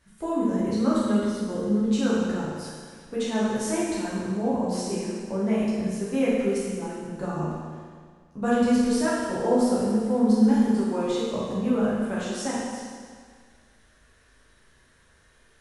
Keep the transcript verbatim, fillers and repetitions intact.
The formula is most noticeable in the mature guns, which have at the same time a more austere, ornate and severe priestly-like garb. But it is perceptible also in the forms and methods of worship of the newer and fresher sects.